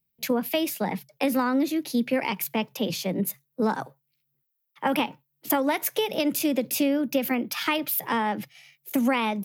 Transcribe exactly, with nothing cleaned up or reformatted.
to a facelift as long as you keep your expectations low. Okay, so let's get into the two different types of threads